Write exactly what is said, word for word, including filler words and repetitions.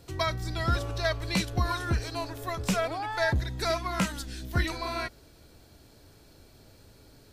Boxing nerds with Japanese words written on the front side and the back of the covers. For your mind.